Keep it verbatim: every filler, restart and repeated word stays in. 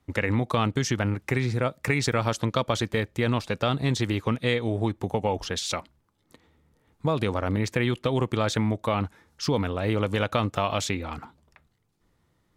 Junckerin mukaan pysyvän kriisirahaston kapasiteettia nostetaan ensi viikon E U-huippukokouksessa. Valtiovarainministeri Jutta Urpilaisen mukaan Suomella ei ole vielä kantaa asiaan.